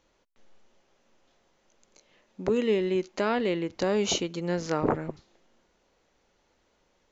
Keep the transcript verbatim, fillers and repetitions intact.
были ли тали летающие динозавры